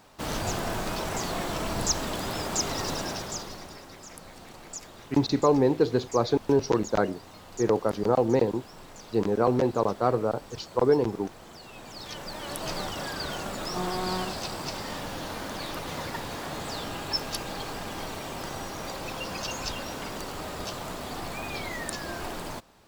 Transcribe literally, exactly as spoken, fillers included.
Principalment es desplacen en solitari, però ocasionalment, generalment a la tarda, es troben en grup.